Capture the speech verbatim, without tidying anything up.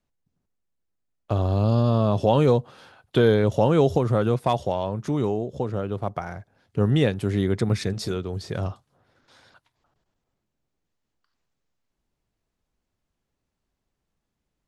啊，黄油，对，黄油和出来就发黄，猪油和出来就发白，就是面就是一个这么神奇的东西啊。